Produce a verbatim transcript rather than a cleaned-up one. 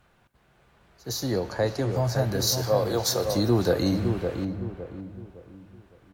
这是有开电风扇的时候用手机录的音。